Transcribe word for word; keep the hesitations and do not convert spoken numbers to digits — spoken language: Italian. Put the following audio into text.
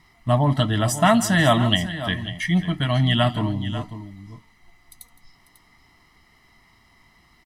La volta della stanza è a lunette, cinque per ogni lato lungo.